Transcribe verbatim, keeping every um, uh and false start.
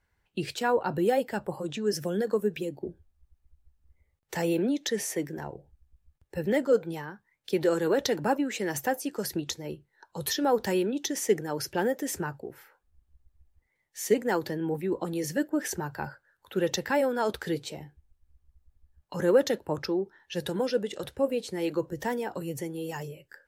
i chciał, aby jajka pochodziły z wolnego wybiegu. Tajemniczy sygnał. Pewnego dnia, kiedy Orzełeczek bawił się na stacji kosmicznej, otrzymał tajemniczy sygnał z planety smaków. Sygnał ten mówił o niezwykłych smakach, które czekają na odkrycie. Orzełeczek poczuł, że to może być odpowiedź na jego pytania o jedzenie jajek.